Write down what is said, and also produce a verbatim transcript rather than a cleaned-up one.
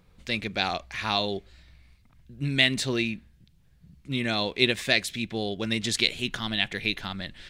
think about how mentally, you know, it affects people when they just get hate comment after hate comment.